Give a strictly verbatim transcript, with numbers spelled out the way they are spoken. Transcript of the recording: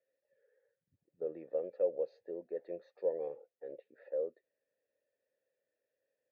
The Levanter was still getting stronger, and he felt